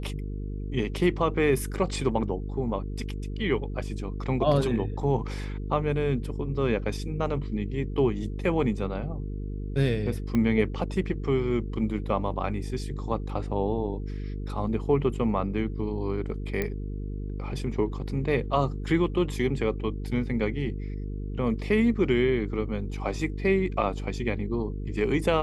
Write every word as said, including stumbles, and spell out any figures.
예, 케이팝에 스크러치도 막 넣고 막 찍찍끼요 아시죠? 그런 것도 아, 좀 네. 넣고 하면은 조금 더 약간 신나는 분위기 또 이태원이잖아요. 그래서 네. 분명히 파티 피플 분들도 아마 많이 있으실 것 같아서 가운데 홀도 좀 만들고 이렇게 하시면 좋을 것 같은데 아 그리고 또 지금 제가 또 드는 생각이 이런 테이블을 그러면 좌식 테이 아 좌식이 아니고 이제 의자